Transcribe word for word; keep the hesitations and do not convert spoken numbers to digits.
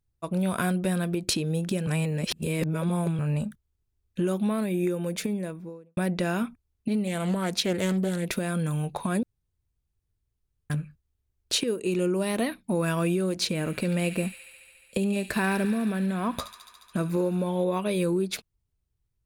Lok nyo an bene abï tïm ï gin na ïnë maöm ni. Lok man oyomo cwiny laboro mada nï nïnö mörö acël ën bene twërö nwongo köny ci oïlö lwërë owëkö yoo ocero kï mëgë. Ï nge karë mörö manök laboro omoko wökï ï owic